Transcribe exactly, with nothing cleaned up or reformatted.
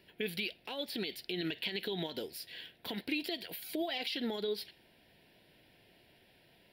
with the ultimate in mechanical models, completed four action models,